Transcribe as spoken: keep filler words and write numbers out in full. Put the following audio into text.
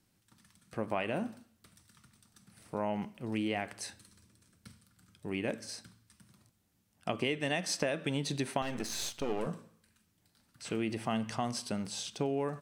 provider from React Redux. Okay, the next step, we need to define the store. So we define constant store